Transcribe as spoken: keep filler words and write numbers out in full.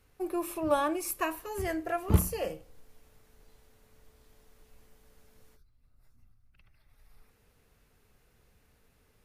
com o que o fulano está fazendo para você.